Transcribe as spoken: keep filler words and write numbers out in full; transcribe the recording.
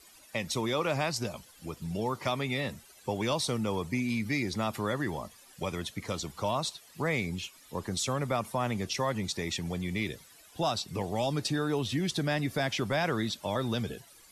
And Toyota has them, with more coming in. But we also know a B E V is not for everyone, whether it's because of cost, range, or concern about finding a charging station when you need it. Plus, the raw materials used to manufacture batteries are limited.